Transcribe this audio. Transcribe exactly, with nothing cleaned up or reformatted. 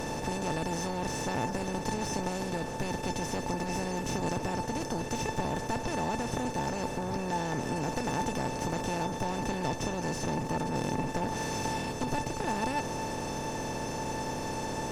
quindi alla risorsa del nutrirsi meglio perché ci sia condivisione del cibo da parte di tutti, ci porta però ad affrontare una, una tematica insomma, che era un po' anche il nocciolo del suo intervento. In particolare